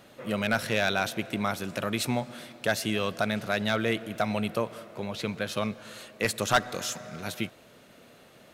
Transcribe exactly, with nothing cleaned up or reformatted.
y homenaje a las víctimas del terrorismo, que ha sido tan entrañable y tan bonito como siempre son estos actos. Las